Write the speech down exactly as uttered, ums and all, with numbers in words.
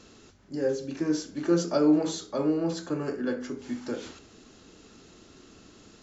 Yes, because because I almost I almost kena electrocuted.